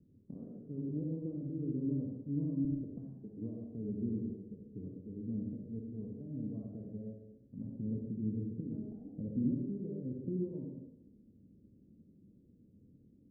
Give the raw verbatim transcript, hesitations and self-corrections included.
So what we're going to do is we're going to we want to make the plastic rough so the glue will stick to it. So we're going to take this little sanding block right there. I'm actually going to let you do this too. Okay. And if you look through there, there's two little